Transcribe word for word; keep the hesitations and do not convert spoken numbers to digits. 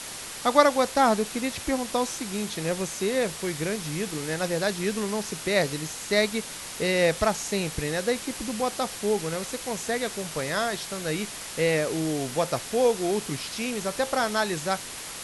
Agora, Gotardo, eu queria te perguntar o seguinte, né? Você foi grande ídolo, né? Na verdade, ídolo não se perde, ele segue é, para sempre, né? Da equipe do Botafogo, né? Você consegue acompanhar, estando aí, é, o Botafogo, outros times, até para analisar